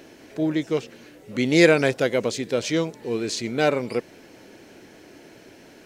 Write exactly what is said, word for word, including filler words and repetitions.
públicos vinieran a esta capacitación o designaran